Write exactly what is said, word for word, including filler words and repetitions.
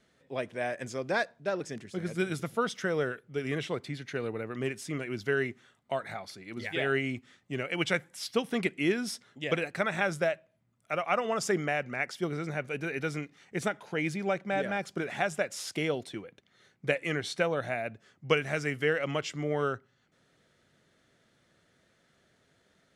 like that. And so that that looks interesting. Because the, is the first trailer, the, the initial like, teaser trailer, whatever, made it seem like it was very art housey. It was yeah. very, you know, which I still think it is, yeah. but it kind of has that. I don't, I don't want to say Mad Max feel because it doesn't have. It doesn't. It's not crazy like Mad yeah. Max, but it has that scale to it that Interstellar had. But it has a very a much more.